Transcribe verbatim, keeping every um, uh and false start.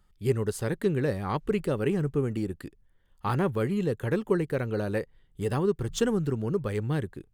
என்னோட சரக்குங்கள ஆப்பிரிக்கா வரை அனுப்ப வேண்டியிருக்கு, ஆனா வழில கடல் கொள்ளைக்காரங்களால ஏதாவது பிரச்சனை வந்துருமோன்னு பயமா இருக்கு.